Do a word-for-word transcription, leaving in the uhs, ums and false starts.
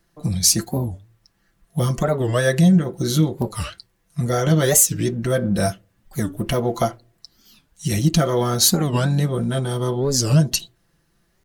ku nsiko. Wampologoma yagenda okuzuukuka ng'alaba yasibiddwa dda kwe kutabuka. Yayita bawansolo banne bonna n'ababuuza nti,